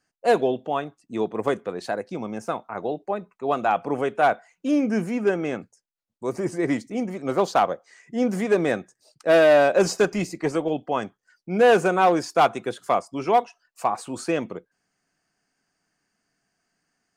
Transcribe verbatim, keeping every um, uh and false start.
A Goal Point, e eu aproveito para deixar aqui uma menção à Goal Point, porque eu ando a aproveitar indevidamente, vou dizer isto, indevid... mas eles sabem, indevidamente, uh, as estatísticas da Goal Point nas análises estáticas que faço dos jogos, faço-o sempre